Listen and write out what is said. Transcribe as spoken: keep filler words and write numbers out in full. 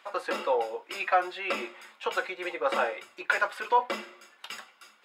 タップするといい感じ。ちょっと聞いてみてください。一回タップすると